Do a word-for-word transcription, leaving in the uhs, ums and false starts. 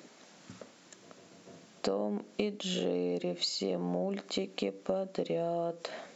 том и джерри все мультики подряд